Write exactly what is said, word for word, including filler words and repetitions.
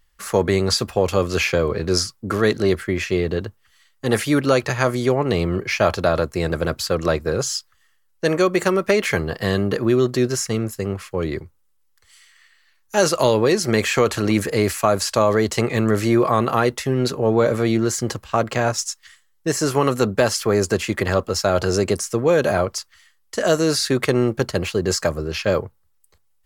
for being a supporter of the show. It is greatly appreciated. And if you would like to have your name shouted out at the end of an episode like this, then go become a patron, and we will do the same thing for you. As always, make sure to leave a five-star rating and review on iTunes or wherever you listen to podcasts. This is one of the best ways that you can help us out, as it gets the word out to others who can potentially discover the show.